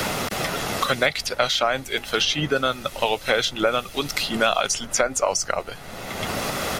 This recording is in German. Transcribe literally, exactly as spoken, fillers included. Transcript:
Connect erscheint in verschiedenen europäischen Ländern und China als Lizenzausgabe.